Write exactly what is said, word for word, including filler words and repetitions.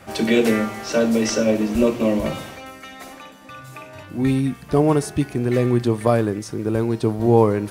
Together, side by side, is not normal. We don't want to speak in the language of violence, in the language of war and